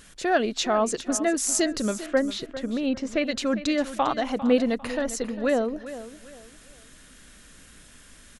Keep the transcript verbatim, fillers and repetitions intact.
Surely, Charles, it was no symptom of friendship to me to say that your dear father had made an accursed will.